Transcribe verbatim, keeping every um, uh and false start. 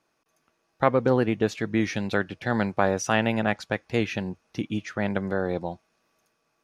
Probability distributions are determined by assigning an expectation to each random variable.